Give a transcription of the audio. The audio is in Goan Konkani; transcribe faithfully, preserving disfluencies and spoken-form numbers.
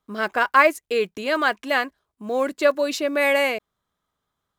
म्हाका आयज ए टी एमांतल्यान मोडचे पयशे मेळ्ळे.